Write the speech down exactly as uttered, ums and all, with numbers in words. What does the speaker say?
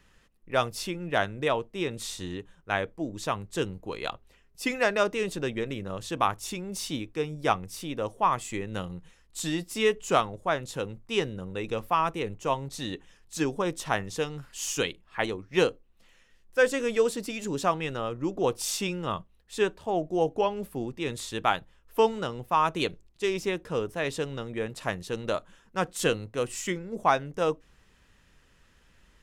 让氢燃料电池来步上正轨啊。氢燃料电池的原理呢，是把氢气跟氧气的化学能直接转换成电能的一个发电装置，只会产生水还有热。在这个优势基础上面呢，如果氢啊是透过光伏电池板、风能发电这一些可再生能源产生的，那整个循环的